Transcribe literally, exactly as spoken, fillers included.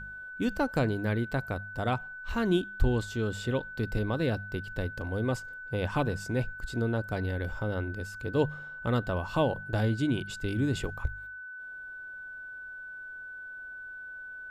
豊かになりたかったら歯に投資をしろというテーマでやっていきたいと思います。えー、歯ですね。口の中にある歯なんですけど、あなたは歯を大事にしているでしょうか？